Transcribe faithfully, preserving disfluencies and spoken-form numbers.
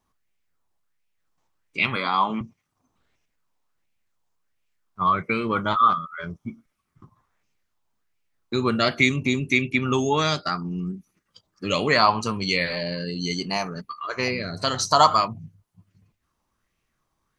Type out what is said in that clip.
Chán vậy không? Rồi cứ bên đó, cứ bên đó kiếm kiếm kiếm kiếm lúa tầm đủ đủ đi không, xong rồi về về Việt Nam lại mở cái uh, start startup không?